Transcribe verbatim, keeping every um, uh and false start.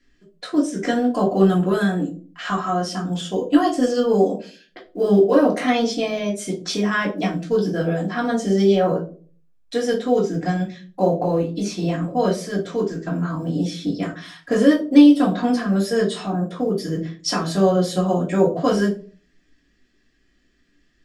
兔子跟狗狗能不能好好的相处？因为其实我我我有看一些其其他养兔子的人，他们其实也有就是兔子跟狗狗一起养，或者是兔子跟猫咪一起养。可是那一种通常都是从兔子小时候的时候就，或者是